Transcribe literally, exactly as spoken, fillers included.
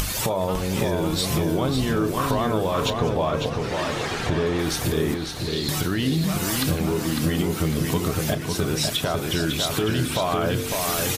Following is the one-year chronological Bible. Today is day three, and we'll be reading from the book of Exodus, chapters thirty-five